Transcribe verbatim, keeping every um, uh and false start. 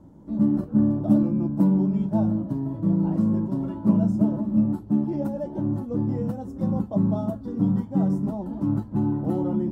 Dale una oportunidad a este pobre corazón. Quiere que tú lo quieras, que lo apapaches, no digas no. Órale.